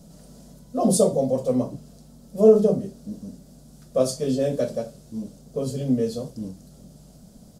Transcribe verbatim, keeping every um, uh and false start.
L'homme sans comportement, va le tomber. Parce que j'ai un quatre quatre, construire une maison.